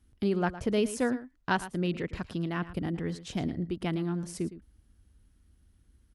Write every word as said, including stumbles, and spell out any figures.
Any luck today, sir? Asked the Major, tucking a napkin under his chin and beginning on the soup.